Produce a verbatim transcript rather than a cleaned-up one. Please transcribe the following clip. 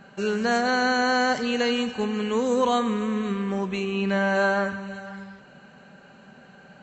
أنزلنا إليكم نورا مبينا